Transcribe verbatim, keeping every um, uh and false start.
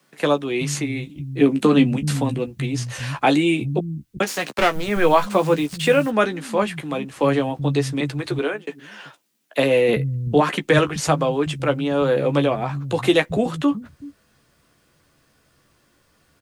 aquela do Ace, eu me tornei muito fã do One Piece. Ali, é que pra mim é meu arco favorito, tirando o Marineford, porque o Marineford é um acontecimento muito grande, é, o Arquipélago de Sabaody pra mim é, é o melhor arco, porque ele é curto,